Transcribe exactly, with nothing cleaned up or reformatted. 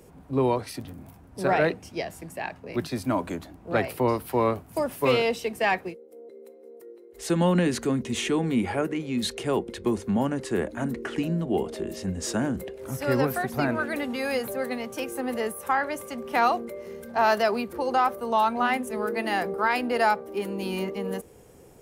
low oxygen. Is that right? right? Yes, exactly. Which is not good. Right. Like for for for, for fish, exactly. Simona is going to show me how they use kelp to both monitor and clean the waters in the Sound. Okay, so the first the thing we're going to do is we're going to take some of this harvested kelp uh, that we pulled off the long lines, and we're going to grind it up in the in the